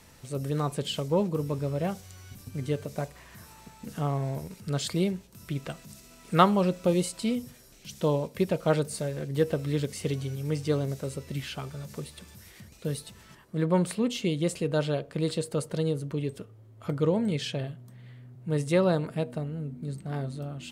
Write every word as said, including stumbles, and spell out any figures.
За двенадцать шагов, грубо говоря, где-то так, э, нашли Пита. Нам может повезти, что Пит окажется где-то ближе к середине. Мы сделаем это за три шага, допустим. То есть в любом случае, если даже количество страниц будет огромнейшее, мы сделаем это, ну, не знаю, за